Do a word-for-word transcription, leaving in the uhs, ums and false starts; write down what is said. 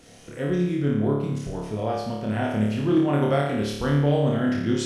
But everything you've been working for for the last month and a half, and if you really want to go back into spring ball when they're introducing